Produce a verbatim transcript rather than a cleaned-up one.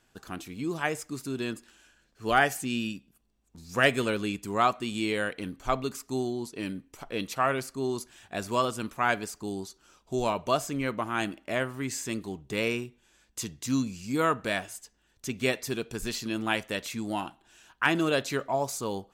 the country. You high school students who I see regularly throughout the year in public schools, in in charter schools, as well as in private schools, who are busting your behind every single day to do your best to get to the position in life that you want. I know that you're also